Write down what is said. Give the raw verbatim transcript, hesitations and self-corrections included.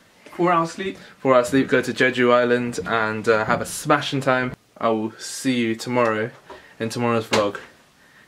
Four hours sleep. Four hours sleep, go to Jeju Island and uh, have a smashing time. I will see you tomorrow in tomorrow's vlog.